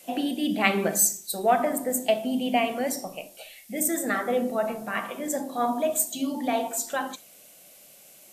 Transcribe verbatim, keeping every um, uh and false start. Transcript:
Epididymos. So what is this epididymos? Okay, this is another important part. It is a complex tube-like structure